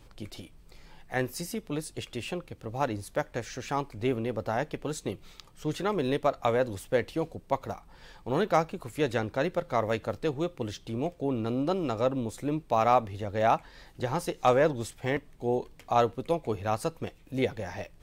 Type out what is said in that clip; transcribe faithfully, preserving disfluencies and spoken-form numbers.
की थी। NCC police station के प्रभारी इंस्पेक्टर सुशांत देव ने बताया कि पुलिस ने सूचना मिलने पर अवैध घुसपैठियों को पकड़ा। उन्होंने कहा कि खुफिया जानकारी पर कार्रवाई करते हुए पुलिस टीमों को नंदन नगर मुस्लिम पारा भेजा गया, जहां से अवैध घुसपैठ को आरोपितों को हिरासत में लिया गया है।